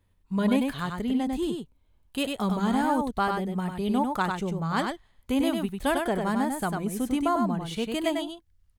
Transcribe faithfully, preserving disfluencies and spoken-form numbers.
મને ખાતરી નથી કે અમારા ઉત્પાદન માટેનો કાચો માલ તેને વિતરણ કરવાના સમય સુધીમાં મળશે કે નહીં.